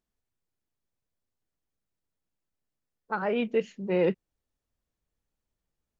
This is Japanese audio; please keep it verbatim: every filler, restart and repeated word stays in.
あ、いいですね。